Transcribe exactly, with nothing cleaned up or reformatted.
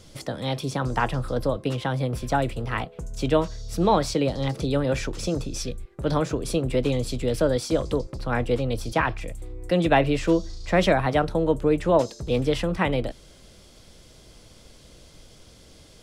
等 N F T 项目达成合作并上线其交易平台，其中 Small 系列 N F T 拥有属性体系，不同属性决定了其角色的稀有度，从而决定了其价值。根据白皮书 Treasure 还将通过 Bridge World 连接生态内的